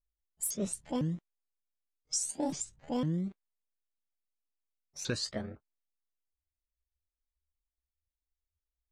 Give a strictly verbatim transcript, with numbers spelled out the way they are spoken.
System. System. System.